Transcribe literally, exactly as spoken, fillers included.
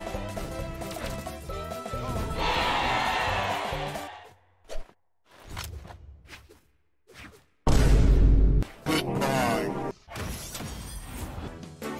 Goodbye.